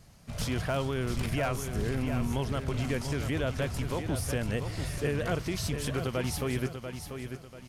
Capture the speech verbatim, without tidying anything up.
Przyjechały gwiazdy, można podziwiać też wiele atrakcji wokół sceny. Artyści przygotowali swoje wy...